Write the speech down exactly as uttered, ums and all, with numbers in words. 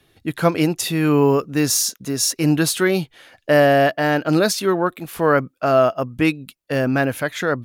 you come into this this industry, uh, and unless you're working for a a, a big uh, manufacturer,